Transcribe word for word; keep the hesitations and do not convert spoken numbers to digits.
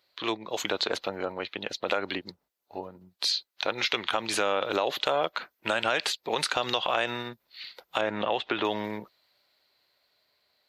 geflogen, auch wieder zur S-Bahn gegangen, weil ich bin ja erstmal da geblieben. Und dann, stimmt, kam dieser Lauftag. Nein, halt, bei uns kam noch ein, eine Ausbildung